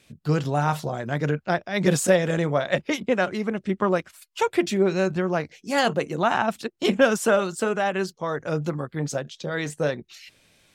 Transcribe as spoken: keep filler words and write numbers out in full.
good laugh line. I gotta, I, I gotta say it anyway. You know, even if people are like, how could you, they're like, yeah, but you laughed, you know, so, so that is part of the Mercury and Sagittarius thing.